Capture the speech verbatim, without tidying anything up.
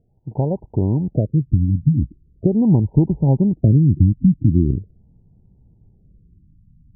غلط کٲم کرنٕچ زندگی کٔر نہٕ منصوٗبہٕ سازن پنٕنۍ ڈیوٹی قبوٗل